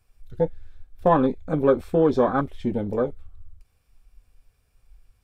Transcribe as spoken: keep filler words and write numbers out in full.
Okay. Finally, envelope four is our amplitude envelope.